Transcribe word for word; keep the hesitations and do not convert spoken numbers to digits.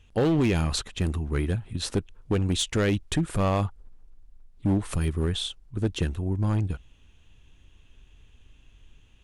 All we ask, gentle reader, is that when we stray too far, you will favour us with a gentle reminder.